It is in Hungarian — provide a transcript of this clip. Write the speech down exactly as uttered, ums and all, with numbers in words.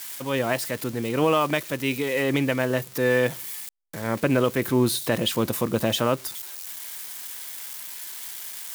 Ja, ezt kell tudni még róla, meg pedig mindemellett uh, Penelope Cruz terhes volt a forgatás alatt.